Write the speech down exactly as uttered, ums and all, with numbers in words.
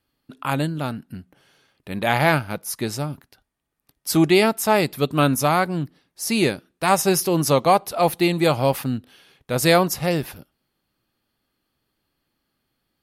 allen Landen. Denn der Herr hat's gesagt. Zu der Zeit wird man sagen, siehe, das ist unser Gott, auf den wir hoffen, dass er uns helfe.